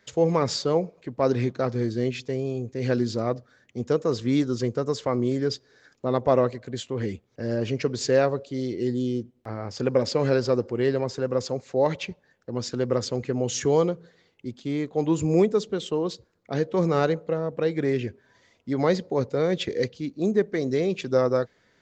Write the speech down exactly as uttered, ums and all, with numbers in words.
transformação que o Padre Ricardo Rezende tem, tem realizado em tantas vidas, em tantas famílias, lá na Paróquia Cristo Rei. É, a gente observa que ele, a celebração realizada por ele é uma celebração forte, é uma celebração que emociona e que conduz muitas pessoas a retornarem para a igreja. E o mais importante é que, independente da, da